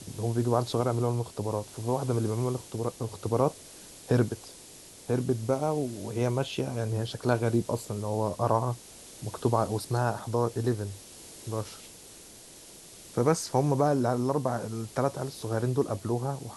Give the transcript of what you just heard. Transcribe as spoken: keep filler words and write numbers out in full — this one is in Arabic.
هم بيجيبوا عيال صغيره يعملوا لهم اختبارات، ففي واحده من اللي بيعملوا لها اختبارات اختبارات هربت. هربت بقى وهي ماشيه، يعني هي شكلها غريب اصلا، اللي هو قرعه مكتوب ع- واسمها حداشر حداشر حداشر. فبس فهم بقى الع- الاربع الثلاث عيال الصغيرين دول قابلوها